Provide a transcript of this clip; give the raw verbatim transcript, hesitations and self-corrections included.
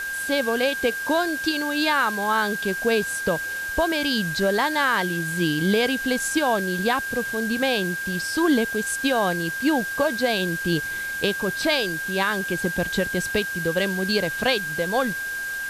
Se volete continuiamo anche questo pomeriggio l'analisi, le riflessioni, gli approfondimenti sulle questioni più cogenti e cocenti, anche se per certi aspetti dovremmo dire fredde, molto